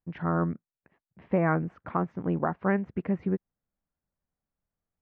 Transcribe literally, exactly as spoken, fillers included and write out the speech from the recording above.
Charm fans constantly reference, because he was